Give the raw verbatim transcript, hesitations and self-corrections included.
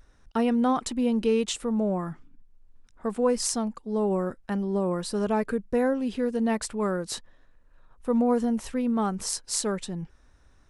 I am not to be engaged for more." Her voice sunk lower and lower, so that I could barely hear the next words. "For more than three months, certain."